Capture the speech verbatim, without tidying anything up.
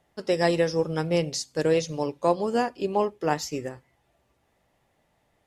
No té gaires ornaments però és molt còmoda i molt plàcida.